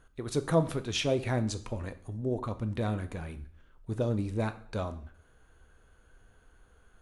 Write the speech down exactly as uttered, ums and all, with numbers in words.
It was a comfort to shake hands upon it and walk up and down again, with only that done.